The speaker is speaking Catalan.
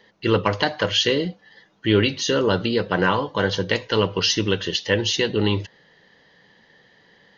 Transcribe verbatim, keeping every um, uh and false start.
I l'apartat tercer prioritza la via penal quan es detecta la possible existència d'una infracció.